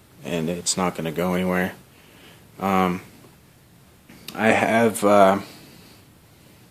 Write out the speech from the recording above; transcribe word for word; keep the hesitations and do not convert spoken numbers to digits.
and it's not going to go anywhere. Um, I have uh,